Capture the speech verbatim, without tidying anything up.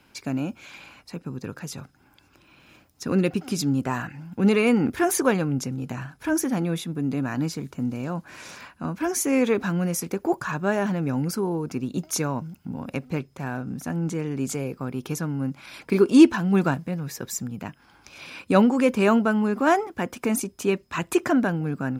시간에 살펴보도록 하죠. 자, 오늘의 빅퀴즈입니다. 오늘은 프랑스 관련 문제입니다. 프랑스 다녀오신 분들 많으실 텐데요. 어, 프랑스를 방문했을 때 꼭 가봐야 하는 명소들이 있죠. 뭐 에펠탑, 샹젤리제 거리, 개선문, 그리고 이 박물관 빼놓을 수 없습니다. 영국의 대형 박물관, 바티칸시티의 바티칸 박물관과